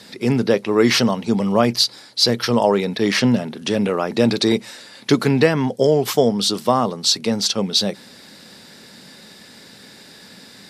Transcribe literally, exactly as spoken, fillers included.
in the Declaration on Human Rights, Sexual Orientation and Gender Identity to condemn all forms of violence against homosexuals.